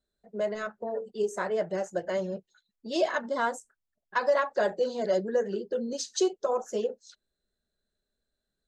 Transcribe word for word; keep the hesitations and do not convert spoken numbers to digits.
मैंने आपको ये सारे अभ्यास बताए हैं। ये अभ्यास अगर आप करते हैं रेगुलरली तो निश्चित तौर से